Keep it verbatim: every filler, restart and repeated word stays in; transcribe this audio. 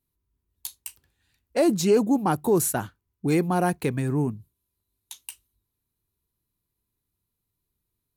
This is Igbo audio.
E ji egwu Makossa wee mara Cameroon.